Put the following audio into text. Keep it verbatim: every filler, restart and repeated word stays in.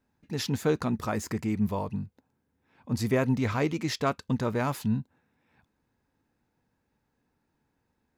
heidnischen Völkern preisgegeben worden. Und sie werden die heilige Stadt unterwerfen